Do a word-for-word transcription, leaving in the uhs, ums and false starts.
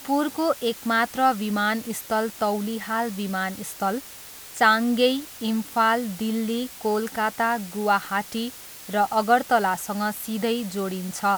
पुरको एकमात्र विमानस्थल तौलिहाल विमानस्थल चाङगेई, इम्फाल, दिल्ली, कोलकाता, गुवाहाटी र अगरतलासँग सिधै जोडिन्छ।